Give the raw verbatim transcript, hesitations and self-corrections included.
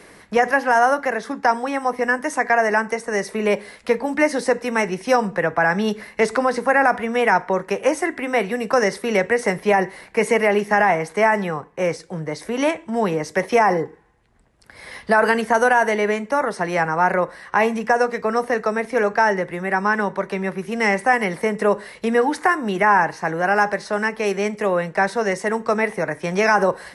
y ha trasladado que resulta muy emocionante sacar adelante este desfile que cumple su séptima edición, pero para mí es como si fuera la primera porque es el primer y único desfile presencial que se realizará este año. Es un desfile muy especial. La organizadora del evento, Rosalía Navarro, ha indicado que conoce el comercio local de primera mano porque mi oficina está en el centro y me gusta mirar, saludar a la persona que hay dentro o en caso de ser un comercio recién llegado,